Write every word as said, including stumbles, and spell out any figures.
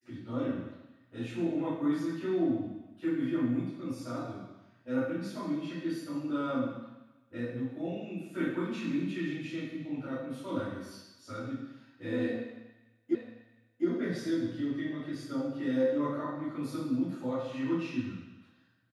escritório, é tipo uma coisa que eu que eu me via muito cansado, era principalmente a questão da eh, do quão frequentemente a gente tinha que encontrar com os colegas, sabe. Eh, Hum. eu percebo que eu tenho uma questão que é, eu acabo me cansando muito forte de rotina.